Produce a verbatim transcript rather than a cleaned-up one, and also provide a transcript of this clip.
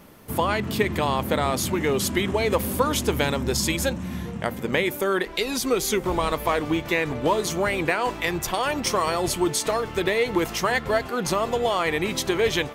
Kickoff at Oswego Speedway, the first event of the season, after the May third I S M A Super Modified weekend was rained out and time trials would start the day with track records on the line in each division.